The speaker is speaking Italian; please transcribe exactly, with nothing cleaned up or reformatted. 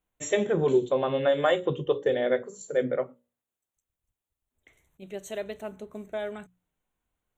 sempre voluto, ma non hai mai potuto ottenere, cosa sarebbero? Mi piacerebbe tanto comprare una